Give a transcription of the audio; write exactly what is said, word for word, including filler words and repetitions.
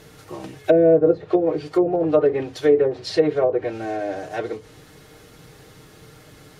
Uh, dat is gekomen, gekomen omdat ik in tweeduizend zeven had ik een, uh, heb ik een